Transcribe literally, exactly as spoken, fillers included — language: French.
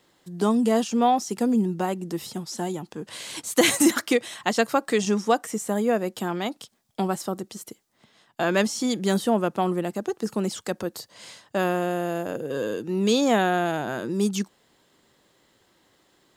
d'engagement, c'est comme une bague de fiançailles un peu. C'est-à-dire que à chaque fois que je vois que c'est sérieux avec un mec, on va se faire dépister. Euh, même si, bien sûr, on ne va pas enlever la capote parce qu'on est sous capote. Euh, mais, euh, mais du coup,